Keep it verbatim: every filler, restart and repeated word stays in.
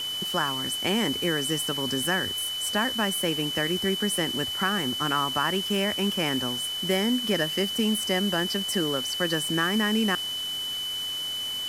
flowers, and irresistible desserts. Start by saving thirty-three percent with Prime on all body care and candles. Then get a fifteen stem bunch of tulips for just nine ninety-nine.